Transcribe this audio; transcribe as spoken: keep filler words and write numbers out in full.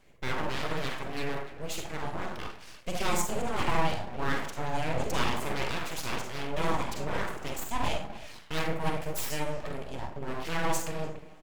I don't know if we, we should put a hold on. Because even though I already worked earlier in the day for my exercise, I know that tomorrow, like I said, I'm going to consume, you know, more calories than